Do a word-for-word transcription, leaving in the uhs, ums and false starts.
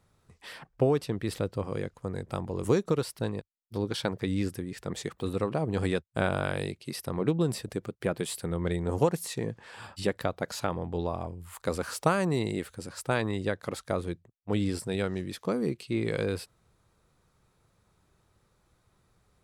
Потім, після того, як вони там були використані, до Лукашенка їздив, їх там всіх поздоровляв. В нього є е, якісь там улюбленці, типу п'ятої частини в Маріїногорці, яка так само була в Казахстані. І в Казахстані, як розказують мої знайомі військові, які